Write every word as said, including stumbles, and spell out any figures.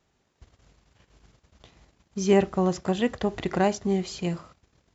зеркало скажи кто прекраснее всех